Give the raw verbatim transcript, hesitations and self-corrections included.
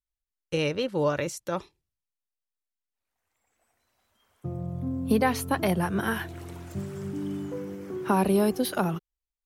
Eevi Vuoristo. Hidasta elämää. Harjoitus alkaa.